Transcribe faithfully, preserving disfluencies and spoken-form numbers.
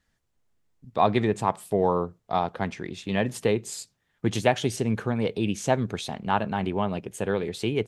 I'll give you the top four uh, countries. United States, which is actually sitting currently at eighty-seven percent, not at ninety-one like it said earlier. See, it's